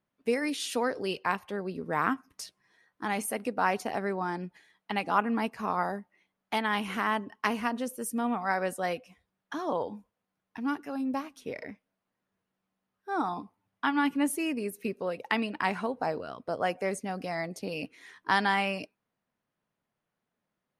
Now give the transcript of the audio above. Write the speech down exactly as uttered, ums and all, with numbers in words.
very shortly after we wrapped and I said goodbye to everyone and I got in my car and I had I had just this moment where I was like, oh, I'm not going back here. Oh, I'm not going to see these people. Like, I mean, I hope I will, but like there's no guarantee. And I